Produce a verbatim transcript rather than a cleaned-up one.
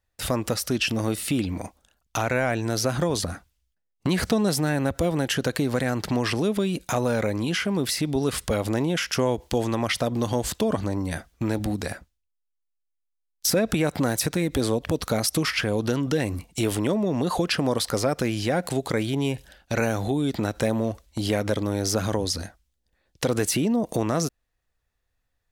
фантастичного фільму, а реальна загроза. Ніхто не знає напевне, чи такий варіант можливий, але раніше ми всі були впевнені, що повномасштабного вторгнення не буде. Це п'ятнадцятий епізод подкасту «Ще один день», і в ньому ми хочемо розказати, як в Україні реагують на тему ядерної загрози. Традиційно у нас